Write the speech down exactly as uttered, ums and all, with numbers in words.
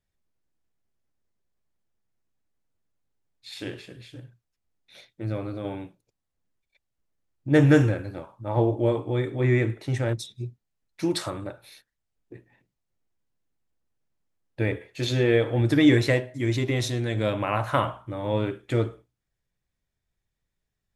是是是，那种那种嫩嫩的那种。然后我我我也挺喜欢吃猪肠的。对，就是我们这边有一些有一些店是那个麻辣烫，然后就